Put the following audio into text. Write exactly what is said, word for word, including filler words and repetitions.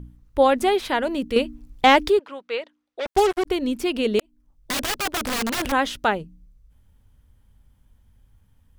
পর্যায় সারণিতে একই গ্রুপের ওপর হতে নিচে গেলে ঊর্ধ্বপদ বর্ণ হ্রাস পায়।